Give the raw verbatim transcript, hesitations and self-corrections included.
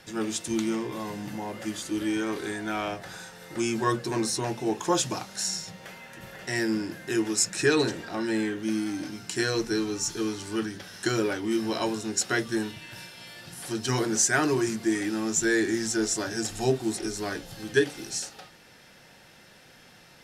Record Studio, um, Mobb Deep Studio, and uh, we worked on a song called Crushbox, and it was killing. I mean, we, we killed. It was it was really good. Like we, I wasn't expecting for Jordan to sound the way he did. You know what I'm saying? He's just like, his vocals is like ridiculous.